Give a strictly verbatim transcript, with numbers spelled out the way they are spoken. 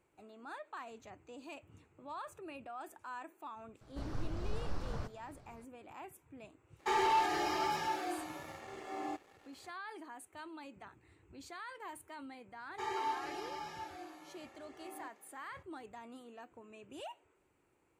Animal पाए जाते हैं। Vast meadows are found in hilly areas as well as plane. विशाल घास का मैदान, विशाल घास का मैदान पहाड़ी क्षेत्रों के साथ साथ मैदानी इलाकों में भी